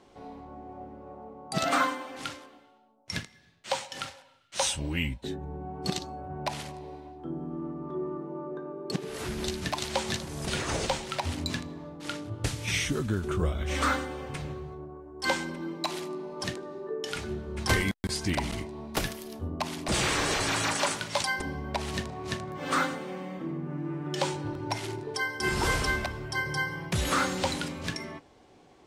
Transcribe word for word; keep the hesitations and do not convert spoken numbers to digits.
Sweet. Sugar Crush. Tasty.